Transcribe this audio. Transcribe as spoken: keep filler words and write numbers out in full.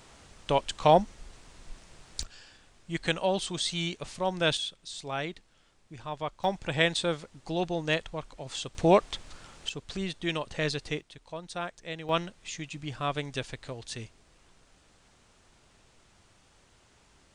dot com. You can also see from this slide we have a comprehensive global network of support, so please do not hesitate to contact anyone should you be having difficulty.